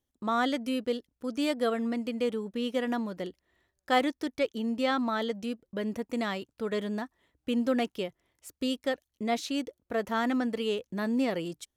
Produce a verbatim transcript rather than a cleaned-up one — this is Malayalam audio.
മാലദ്വീപിൽ പുതിയ ഗവൺമെന്റിന്റെ രൂപീകരണം മുതൽ കരുത്തുറ്റ ഇന്ത്യാ മാലദ്വീപ് ബന്ധത്തിനായി തുടരുന്ന പിന്തുണയ്ക്ക് സ്പീക്കർ നഷീദ് പ്രധാനമന്ത്രിയെ നന്ദി അറിയിച്ചു.